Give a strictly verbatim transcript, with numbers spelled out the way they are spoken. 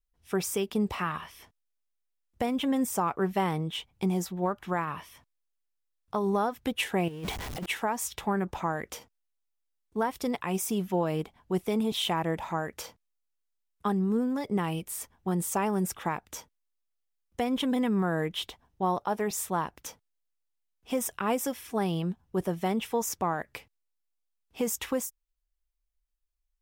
forsaken path. Benjamin sought revenge in his warped wrath. A love betrayed, a trust torn apart, left an icy void within his shattered heart. On moonlit nights, when silence crept, Benjamin emerged while others slept. His eyes of flame with a vengeful spark, his twist